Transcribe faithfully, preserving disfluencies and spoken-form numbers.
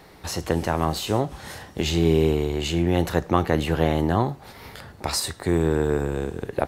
Cette intervention, j'ai eu un traitement qui a duré un an parce que la